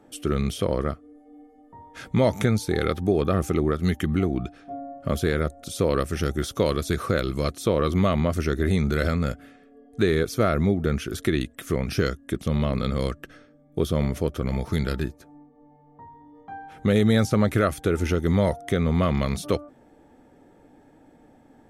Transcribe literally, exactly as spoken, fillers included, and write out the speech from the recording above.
hustrun Sara. Maken ser att båda har förlorat mycket blod. Han ser att Sara försöker skada sig själv och att Saras mamma försöker hindra henne. Det är svärmoderns skrik från köket som mannen hört och som fått honom att skynda dit. Med gemensamma krafter försöker maken och mamman stoppa.